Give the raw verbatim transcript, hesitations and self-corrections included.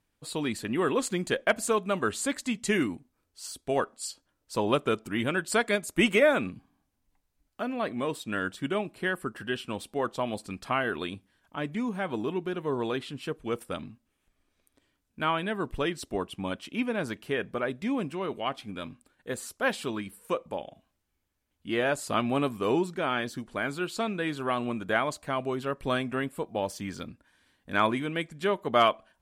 Solis, and you are listening to episode number sixty-two, Sports. So let the three hundred seconds begin! Unlike most nerds who don't care for traditional sports almost entirely, I do have a little bit of a relationship with them. Now, I never played sports much, even as a kid, but I do enjoy watching them, especially football. Yes, I'm one of those guys who plans their Sundays around when the Dallas Cowboys are playing during football season. And I'll even make the joke about,